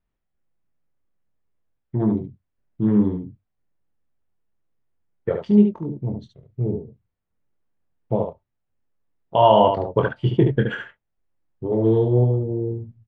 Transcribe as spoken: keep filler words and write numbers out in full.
うん。うん。焼肉なんですか？うん。はい。ああ、たこ焼き。おー。